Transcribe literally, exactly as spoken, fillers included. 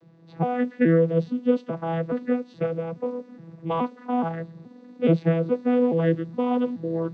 Time here, this is just a hypercut setup. Mach five. This has a ventilated bottom board.